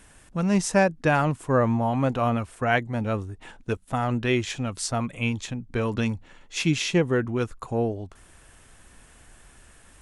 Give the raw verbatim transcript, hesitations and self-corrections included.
When they sat down for a moment on a fragment of the foundation of some ancient building, she shivered with cold.